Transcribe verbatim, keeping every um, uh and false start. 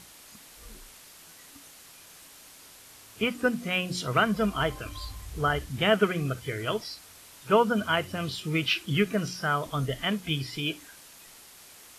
It contains random items like gathering materials, golden items which you can sell on the N P C,